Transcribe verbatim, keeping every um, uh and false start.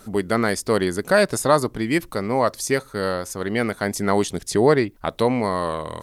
будет дана история языка, это сразу прививка, ну, от всех современных антинаучных теорий о том,